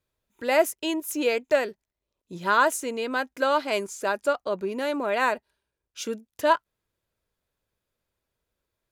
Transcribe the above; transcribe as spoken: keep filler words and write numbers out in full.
place in Seattle ह्या सिनेमांतलो हॅन्क्साचो अभिनय म्हळ्यार शुद्ध